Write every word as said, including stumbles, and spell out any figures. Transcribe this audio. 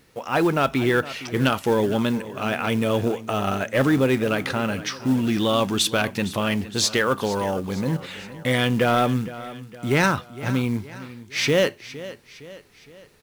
I would not be here if not for a woman. I, I know uh, everybody that I kind of truly love, respect, and find hysterical are all women. And um, yeah, I mean, shit.